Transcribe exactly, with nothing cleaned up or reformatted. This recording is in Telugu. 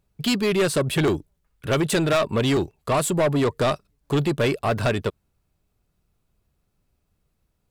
వికీపీడియా సభ్యులు రవిచంద్ర మరియు కాసుబాబు యొక్క కృతిపై ఆధారితం.